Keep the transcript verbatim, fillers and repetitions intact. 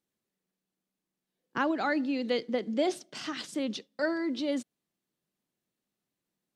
I would argue that, that this passage urges